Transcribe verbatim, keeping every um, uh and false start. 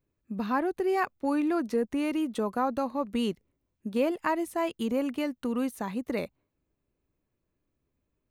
ᱵᱷᱟᱨᱚᱛ ᱨᱮᱭᱟᱜ ᱯᱩᱭᱞᱩ ᱡᱟᱹᱛᱤᱭᱟᱹᱨᱤ ᱡᱚᱜᱟᱣ ᱫᱚᱦᱚ ᱵᱤᱨ ᱜᱮᱞᱟᱨᱮᱥᱟᱭ ᱤᱨᱟᱹᱞᱜᱮᱞ ᱛᱩᱨᱩᱭ ᱥᱟᱹᱦᱤᱛ ᱨᱮ